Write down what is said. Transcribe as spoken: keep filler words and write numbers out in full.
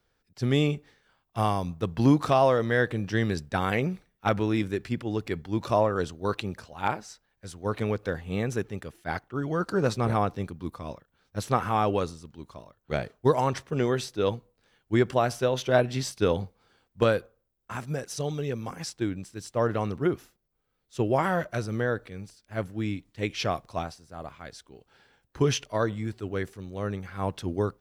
To me, um, the blue-collar American dream is dying. I believe that people look at blue-collar as working class, as working with their hands. They think of factory worker. That's not yeah. how I think of blue-collar. That's not how I was as a blue-collar. Right. We're entrepreneurs still. We apply sales strategies still. But I've met so many of my students that started on the roof. So why, as Americans, have we take shop classes out of high school, pushed our youth away from learning how to work